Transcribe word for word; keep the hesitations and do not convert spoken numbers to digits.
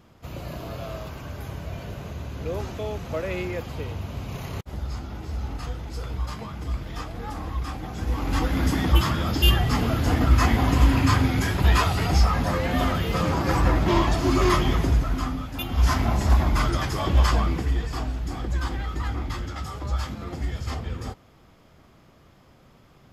लोग तो बड़े ही अच्छे।